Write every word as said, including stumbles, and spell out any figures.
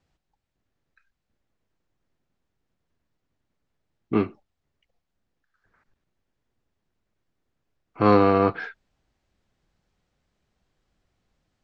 음. 어,